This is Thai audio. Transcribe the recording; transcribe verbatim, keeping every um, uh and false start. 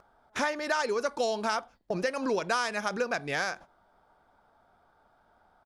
ให้ไม่ได้หรือว่าจะโกงครับผมแจ้งตำรวจได้นะครับเรื่องแบบเนี้ย